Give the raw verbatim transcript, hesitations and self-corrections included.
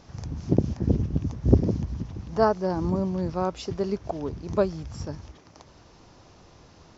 да да мы мы вообще далеко и боится